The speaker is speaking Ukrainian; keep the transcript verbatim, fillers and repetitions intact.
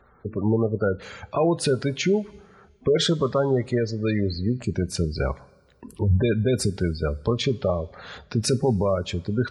Мене питають, а оце ти чув? Перше питання, яке я задаю, звідки ти це взяв? Де, де це ти взяв? Прочитав? Ти це побачив? Тобі